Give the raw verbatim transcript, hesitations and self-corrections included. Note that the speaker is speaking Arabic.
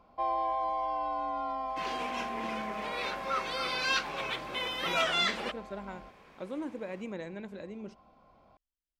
لا ما عنديش فكره بصراحه، اظن هتبقى قديمه لان انا في القديم مش